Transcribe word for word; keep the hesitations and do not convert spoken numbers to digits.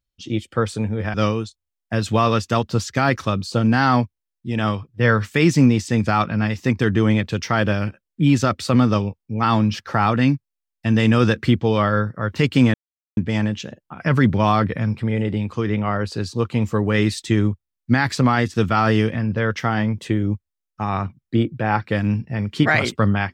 each person who had those, as well as Delta Sky Club. So now, you know, they're phasing these things out, and I think they're doing it to try to ease up some of the lounge crowding. And they know that people are are taking advantage. Every blog and community, including ours, is looking for ways to maximize the value, and they're trying to uh, beat back and and keep right. us from max